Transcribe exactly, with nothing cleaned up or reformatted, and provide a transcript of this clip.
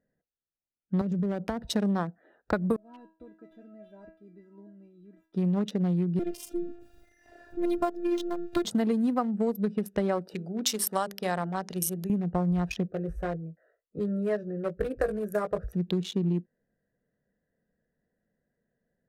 Ночь была так черна, как бывают только черны жаркие безлунные июльские ночи на юге России. В неподвижном, точно ленивом воздухе стоял тягучий сладкий аромат резиды, наполнявший палисадник, и нежный, но приторный запах цветущей липы.